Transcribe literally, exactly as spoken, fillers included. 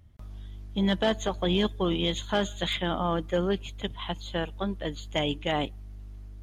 Инапаҵаҟа иҟоу, иазхазҵахьоу ауадалықь ҭыԥҳацәа рҟынтә аӡә дааигааит.